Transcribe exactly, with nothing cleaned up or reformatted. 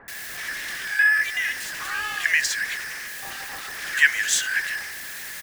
Give me a sec. Give me a sec.